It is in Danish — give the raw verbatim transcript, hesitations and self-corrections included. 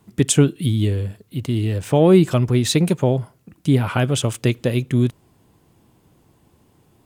betød i, øh, i det forrige Grand Prix i Singapore. De har Hypersoft-dæk, der ikke duede.